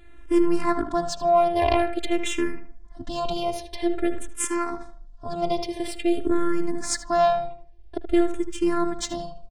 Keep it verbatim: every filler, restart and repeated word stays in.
Then we have it once more in their architecture, a beauty as of temperance itself, limited to the straight line and the square, but built with geometry.